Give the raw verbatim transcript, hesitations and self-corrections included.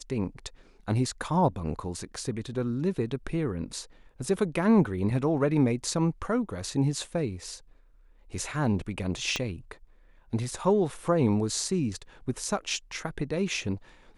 extinct, and his carbuncles exhibited a livid appearance, as if a gangrene had already made some progress in his face. His hand began to shake, and his whole frame was seized with such trepidation